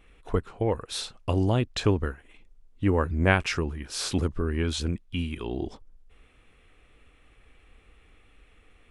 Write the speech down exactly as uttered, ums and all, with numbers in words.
Quick horse, a light tilbury, you are naturally as slippery as an eel.